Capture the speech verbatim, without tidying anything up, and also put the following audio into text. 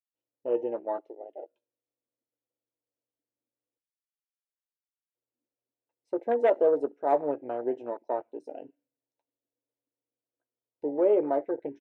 that I didn't want to write up. So it turns out there was a problem with my original clock design. The way microcontrollers